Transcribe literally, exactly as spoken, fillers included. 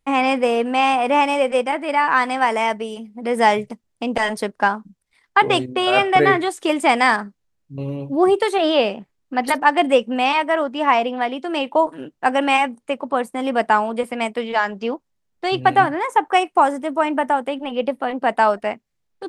रहने दे, मैं रहने दे बेटा, तेरा आने वाला है अभी रिजल्ट इंटर्नशिप का। और कोई देख नहीं तेरे यार, अंदर प्रे। ना जो स्किल्स है ना, हम्म। वो ही तो चाहिए। मतलब अगर देख, मैं अगर होती हायरिंग वाली तो मेरे को, अगर मैं तेरे को पर्सनली बताऊं, जैसे मैं तुझे जानती हूँ, तो एक पता हम्म। होता है ना, सबका एक पॉजिटिव पॉइंट पता होता है, एक नेगेटिव पॉइंट पता होता है। तो